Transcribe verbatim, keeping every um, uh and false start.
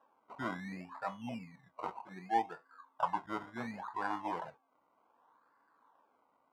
сильные сомнения и просили Бога об утверждении своей веры.